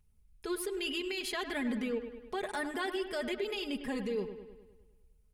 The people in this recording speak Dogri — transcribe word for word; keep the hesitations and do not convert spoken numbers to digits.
तुस मिगी म्हेशा द्रंडदे ओ पर अनघा गी कदें बी नेईं निक्खरदे ओ।